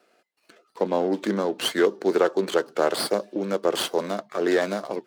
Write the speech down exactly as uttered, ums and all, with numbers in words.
Com a última opció podrà contractar-se una persona aliena al